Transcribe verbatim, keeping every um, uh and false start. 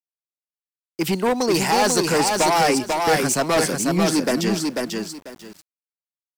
If he normally if he has normally the curse by Berkhasam Mossad, he usually benches.